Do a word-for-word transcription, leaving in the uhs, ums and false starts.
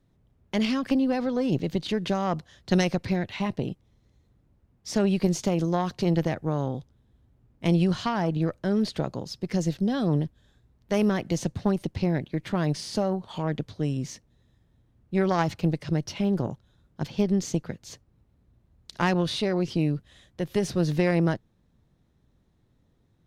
And how can you ever leave if it's your job to make a parent happy? So you can stay locked into that role and you hide your own struggles because if known, they might disappoint the parent you're trying so hard to please. Your life can become a tangle of hidden secrets. I will share with you that this was very much